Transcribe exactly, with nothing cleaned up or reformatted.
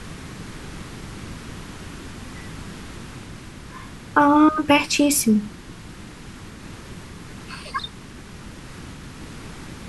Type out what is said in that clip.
Ah, pertíssimo.